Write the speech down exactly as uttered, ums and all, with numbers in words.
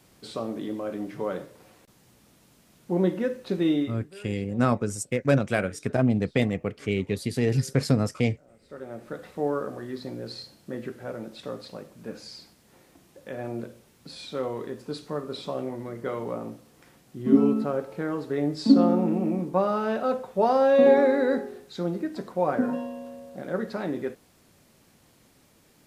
song that you might enjoy. When we get to the... Ok, no, pues es que, bueno, claro, es que también depende, porque yo sí soy de las personas que... Starting on fret four, and we're using this major pattern that starts like this. And so it's this part of the song when we go, um, Yuletide carols being sung by a choir. So when you get to choir, and every time you get